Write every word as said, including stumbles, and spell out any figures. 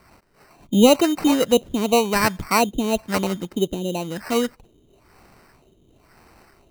Welcome to the Travel Lab Podcast. My name is Nikita Fernand. I'm your host.